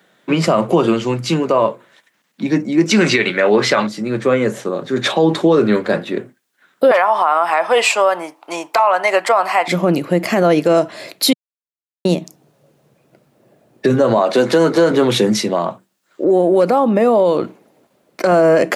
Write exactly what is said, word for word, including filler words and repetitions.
冥想的过程中进入到一个一个境界里面，我想不起那个专业词了，就是超脱的那种感觉。对，然后好像还会说你你到了那个状态之后，你会看到一个巨灭。真的吗？真真的真的这么神奇吗？我我倒没有，呃，